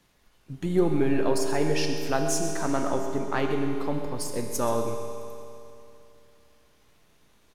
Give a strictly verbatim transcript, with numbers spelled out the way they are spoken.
Biomüll aus heimischen Pflanzen kann man auf dem eigenen Kompost entsorgen.